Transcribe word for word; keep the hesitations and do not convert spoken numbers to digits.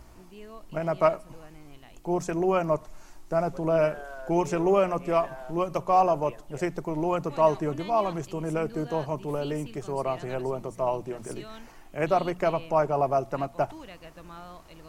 Mennäänpä kurssin luennot. Tänne tulee kurssin luennot ja luentokalvot. Ja sitten kun luentotaltiointi valmistuu, niin löytyy tuohon tulee linkki suoraan siihen luentotaltiointiin. Eli ei tarvitse käydä paikalla välttämättä.